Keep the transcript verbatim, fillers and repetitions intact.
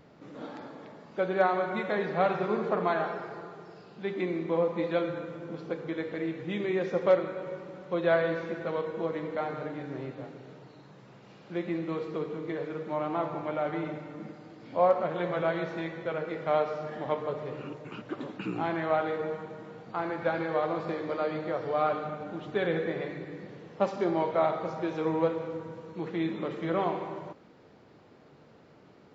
कदर आमदगी का इजहार जरूर फरमाया, लेकिन बहुत ही जल्द मुस्तकबिल करीब ही में यह सफर हो जाए इसकी तवक्को और इम्कान हरगिज नहीं था। लेकिन दोस्तों, चूंकि हजरत मौलाना को मलावी और अहले मलावी से एक तरह की खास मोहब्बत है, आने वाले आने जाने वालों से मलावी के अहवाल पूछते रहते हैं, हस्ब मौका हस्ब ज़रूरत मुफीद मशवरों